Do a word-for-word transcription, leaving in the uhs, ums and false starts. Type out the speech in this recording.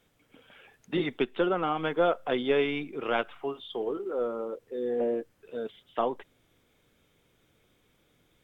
ਦੀ picture ਦਾ ਨਾਮ ਹੈਗਾ ਆਈ ਆਈ ਰੈਥਫੁਲ ਸੋਲ। South